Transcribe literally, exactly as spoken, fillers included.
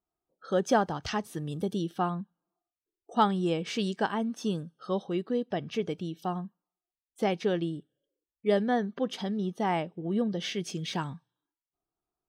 和教导他子民的地方。旷野是一个安静和回归本质的地方，在这里，人们不沉迷在无用的事情上。